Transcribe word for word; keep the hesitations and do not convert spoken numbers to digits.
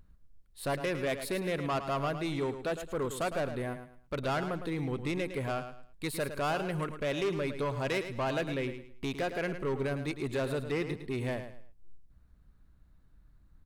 ਸਾਡੇ ਵੈਕਸੀਨ ਨਿਰਮਾਤਾਵਾਂ ਦੀ ਯੋਗਤਾ 'ਚ ਭਰੋਸਾ ਕਰਦਿਆਂ ਪ੍ਰਧਾਨ ਮੰਤਰੀ ਮੋਦੀ ਨੇ ਕਿਹਾ ਕਿ ਸਰਕਾਰ ਨੇ ਹੁਣ ਪਹਿਲੀ ਮਈ ਤੋਂ ਹਰੇਕ ਬਾਲਗ ਲਈ ਟੀਕਾਕਰਨ ਪ੍ਰੋਗਰਾਮ ਦੀ ਇਜਾਜ਼ਤ ਦੇ ਦਿੱਤੀ ਹੈ।